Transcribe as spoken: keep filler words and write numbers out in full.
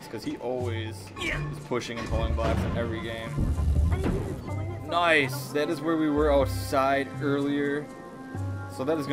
because he always is pushing and pulling blocks in every game. Nice. That is where we were outside earlier. So that is going